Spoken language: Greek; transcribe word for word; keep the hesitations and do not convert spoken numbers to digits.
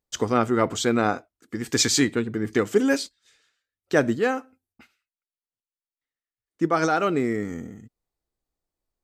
σκοθώ να φύγω από σένα επειδή φταίς εσύ και όχι επειδή φταίει ο Fearless, και αντιγεία την παγλαρώνει